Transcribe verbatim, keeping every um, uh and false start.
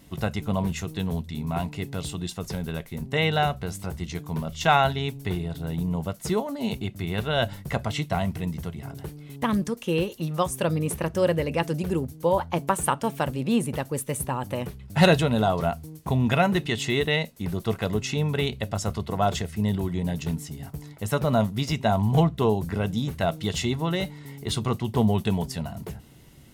risultati economici ottenuti, ma anche per soddisfazione della clientela, per strategie commerciali, per innovazione e per capacità imprenditoriale. Tanto che il vostro amministratore delegato di gruppo è passato a farvi visita quest'estate. Hai ragione Laura, con grande piacere il dottor Carlo Cimbri è passato a trovarci a fine luglio in agenzia. È stata una visita molto gradita, piacevole e soprattutto molto emozionante.